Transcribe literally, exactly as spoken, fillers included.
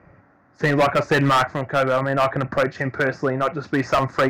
seems like I said, Mark from Coburg. I mean, I can approach him personally, not just be some free